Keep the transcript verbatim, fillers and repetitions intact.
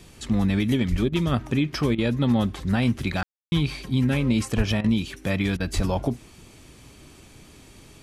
smo u Nevidljivim ljudima priču o jednom od najintrigantnijih i najneistraženijih perioda celokupnog